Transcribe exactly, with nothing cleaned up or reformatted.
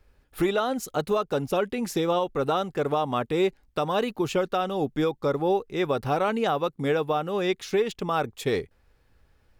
Freelance અથવા consulting સેવાઓ પ્રદાન કરવા માટે તમારી કુશળતાનો ઉપયોગ કરવો એ વધારાની આવક મેળવવાનો એક શ્રેષ્ઠ માર્ગ છે.